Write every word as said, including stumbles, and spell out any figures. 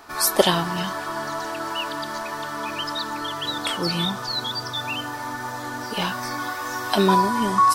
zdrowia. Czuję, jak emanując